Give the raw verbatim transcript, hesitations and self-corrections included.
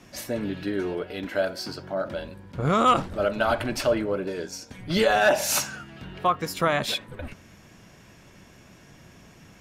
thing to do in Travis's apartment, Ugh. but I'm not going to tell you what it is. Yes! Fuck this trash.